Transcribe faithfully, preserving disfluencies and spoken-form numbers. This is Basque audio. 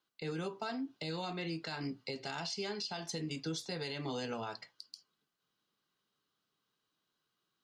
Europan, Hego Amerikan eta Asian saltzen dituzte bere modeloak.